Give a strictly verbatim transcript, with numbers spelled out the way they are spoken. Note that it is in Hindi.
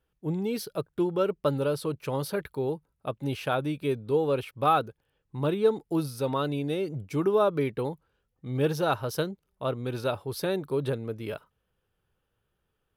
उन्नीस अक्टूबर पंद्रह सौ चौंसठ को अपनी शादी के दो वर्ष बाद मरियम उज़ ज़मानी ने जुड़वाँ बेटों मिर्ज़ा हसन और मिर्ज़ा हुसैन को जन्म दिया।